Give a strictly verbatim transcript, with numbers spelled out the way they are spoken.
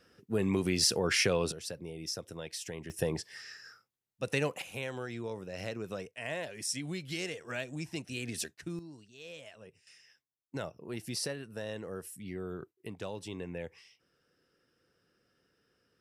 when movies or shows are set in the eighties, something like Stranger Things. But they don't hammer you over the head with like, ah, see, we get it, right? We think the eighties are cool. Yeah. Like, no, if you said it then, or if you're indulging in there,